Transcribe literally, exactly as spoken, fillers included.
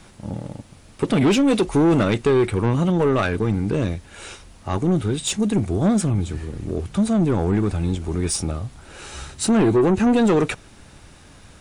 어, 보통 요즘에도 그 나이대에 결혼하는 걸로 알고 있는데 아구는 도대체 친구들이 뭐 하는 사람이죠? 뭐 어떤 사람들이랑 어울리고 다니는지 모르겠으나 스물일곱은 평균적으로